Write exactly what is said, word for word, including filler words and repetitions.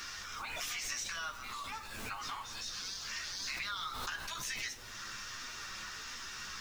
Mon fils est slave. Non, non, c'est... Eh bien, à toutes ces questions...